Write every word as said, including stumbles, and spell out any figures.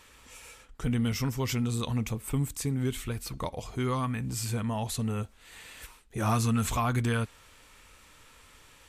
Könnt ihr mir schon vorstellen, dass es auch eine Top fünfzehn wird, vielleicht sogar auch höher. Am Ende ist es ja immer auch so eine, ja, so eine Frage der